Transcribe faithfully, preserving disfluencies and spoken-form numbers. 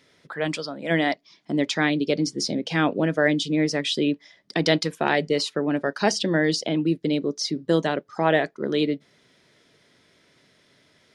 credentials on the internet and they're trying to get into the same account. One of our engineers actually identified this for one of our customers, and we've been able to build out a product related